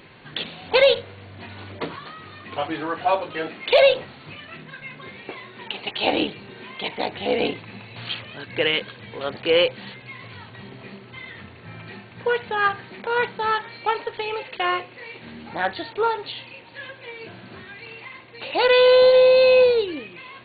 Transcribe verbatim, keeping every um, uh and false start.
Kitty! Puppy's a Republican. Kitty! Get the kitty! Get that kitty! Look at it. Look at it. Poor Socks. Poor Socks. Once a famous cat. Now just lunch. Kitty!